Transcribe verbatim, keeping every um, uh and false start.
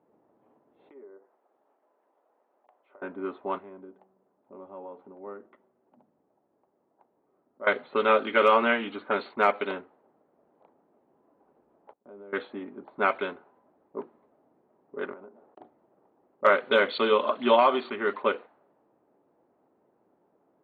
here. Trying to do this one-handed. I don't know how well it's going to work. Alright, so now you got it on there, you just kind of snap it in. And there you see, it's snapped in. Oh, wait a minute. Alright, there, so you'll, you'll obviously hear a click.